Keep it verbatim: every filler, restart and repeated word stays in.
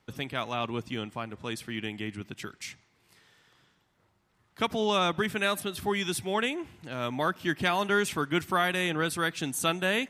to think out loud with you and find a place for you to engage with the church. A couple uh, brief announcements for you this morning. Uh, mark your calendars for Good Friday and Resurrection Sunday.